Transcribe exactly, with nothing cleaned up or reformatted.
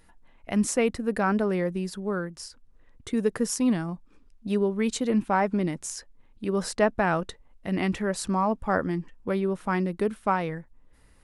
and say to the gondolier these words, "To the casino. You will reach it in five minutes. You will step out and enter a small apartment where you will find a good fire.